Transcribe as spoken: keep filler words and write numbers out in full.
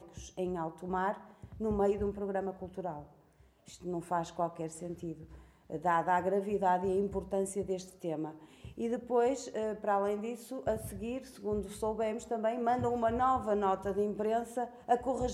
em alto mar no meio de um programa cultural. Isto não faz qualquer sentido, dada a gravidade e a importância deste tema. E depois, para além disso, a seguir, segundo soubemos também, mandam uma nova nota de imprensa a corrigir